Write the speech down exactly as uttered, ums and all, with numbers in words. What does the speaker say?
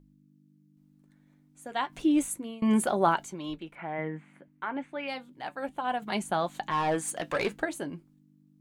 So that piece means a lot to me because honestly, I've never thought of myself as a brave person.